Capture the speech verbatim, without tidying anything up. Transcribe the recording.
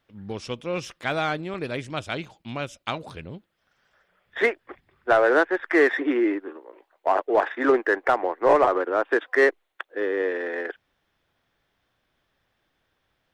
vosotros cada año le dais más, más auge, ¿no? Sí, la verdad es que sí, o, o así lo intentamos, ¿no? La verdad es que eh,